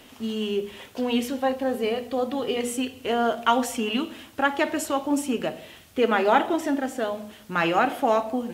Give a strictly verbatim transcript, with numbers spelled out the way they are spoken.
E com isso vai trazer todo esse uh, auxílio para que a pessoa consiga ter maior concentração, maior foco